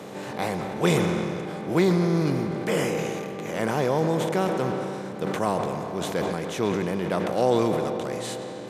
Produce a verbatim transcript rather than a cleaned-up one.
and win, win big. And I almost got them. The problem was that my children ended up all over the place.